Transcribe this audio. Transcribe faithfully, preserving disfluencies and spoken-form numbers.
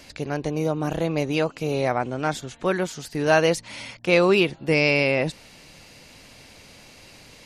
que no han tenido más remedio que abandonar sus pueblos, sus ciudades, que huir de